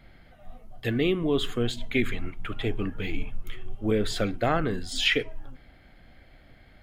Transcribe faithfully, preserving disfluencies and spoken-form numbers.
The name was first given to Table Bay, where Saldanha's ship.